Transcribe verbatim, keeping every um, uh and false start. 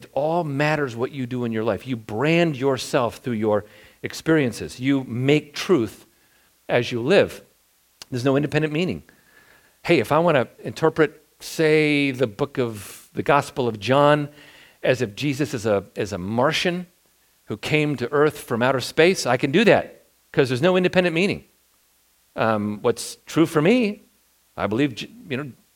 It all matters what you do in your life. You brand yourself through your experiences. You make truth as you live. There's no independent meaning. Hey, if I want to interpret, say, the book of the Gospel of John as if Jesus is a, is a Martian who came to Earth from outer space, I can do that because there's no independent meaning. Um, what's true for me, I believe, you know,